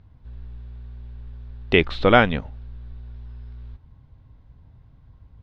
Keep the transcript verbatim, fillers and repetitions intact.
Texto al año.